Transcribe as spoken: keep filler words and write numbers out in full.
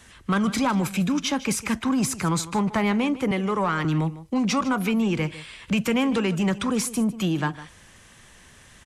ma nutriamo fiducia che scaturiscano spontaneamente nel loro animo, un giorno a venire, ritenendole di natura istintiva.